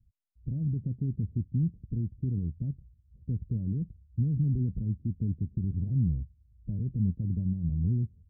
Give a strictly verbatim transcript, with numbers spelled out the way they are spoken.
Правда, какой-то шутник спроектировал так, что в туалет можно было пройти только через ванную, поэтому, когда мама мылась,